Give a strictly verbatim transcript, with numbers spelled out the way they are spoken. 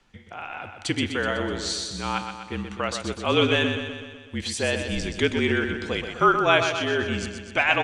Uh, to be fair, I was not impressed with, other than we've said he's a good leader. He played hurt last year. He's battled